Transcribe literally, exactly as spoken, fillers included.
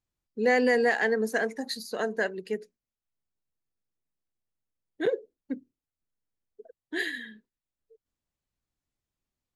لا لا لا، انا ما سألتكش السؤال ده قبل كده.